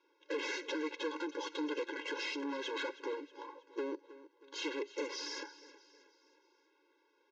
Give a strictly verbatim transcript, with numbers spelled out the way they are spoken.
est un vecteur important de la culture chinoise au Japon, au S.